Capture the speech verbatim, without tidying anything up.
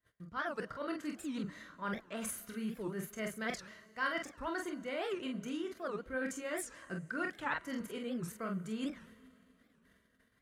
part of the commentary team on S three for this test match. Garnet, promising day indeed for the Proteas. A good captain's innings from Dean.